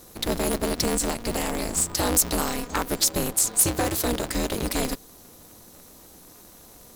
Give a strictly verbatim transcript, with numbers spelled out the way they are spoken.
to availability in selected areas. Terms apply. Average speeds. See vodafone dot co dot uk.